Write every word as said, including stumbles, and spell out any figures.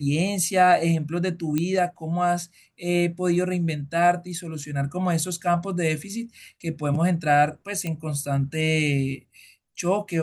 experiencia, ejemplos de tu vida, cómo has eh, podido reinventarte y solucionar como esos campos de déficit que podemos entrar pues en constante choque